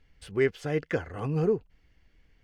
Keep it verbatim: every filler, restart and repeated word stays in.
वेबसाइटका रङहरू